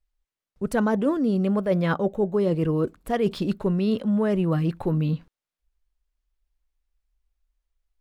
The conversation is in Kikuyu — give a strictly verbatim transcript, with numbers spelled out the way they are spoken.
Utamaduni nĩ mũthenya ũkũngũyagĩrwo tarĩki ikũmi mweri wa ikũmi.